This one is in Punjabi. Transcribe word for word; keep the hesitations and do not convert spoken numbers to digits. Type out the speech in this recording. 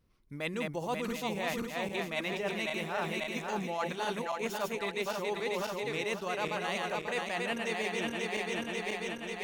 ਮੈਨੂੰ ਬਹੁਤ ਖੁਸ਼ੀ ਹੈ ਕਿ ਮੈਨੇਜਰ ਨੇ ਕਿਹਾ ਹੈ ਕਿ ਉਹ ਮਾਡਲਾਂ ਨੂੰ ਇਸ ਹਫ਼ਤੇ ਦੇ ਸ਼ੋਅ ਵਿੱਚ ਮੇਰੇ ਦੁਆਰਾ ਬਣਾਏ ਕੱਪੜੇ ਪਹਿਨਣ ਦੇਵੇਗੀ।